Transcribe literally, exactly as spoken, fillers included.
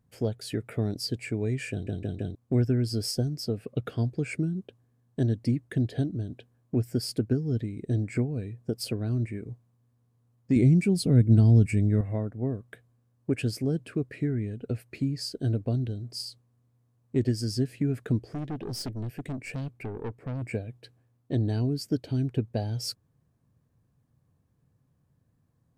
reflects your current situation, where there is a sense of accomplishment and a deep contentment with the stability and joy that surround you. The angels are acknowledging your hard work, which has led to a period of peace and abundance. It is as if you have completed a significant chapter or project, and now is the time to bask